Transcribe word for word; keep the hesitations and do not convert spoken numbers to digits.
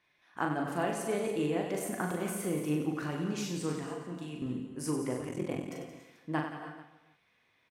Andernfalls werde er dessen Adresse den ukrainischen Soldaten geben, so der Präsident. Na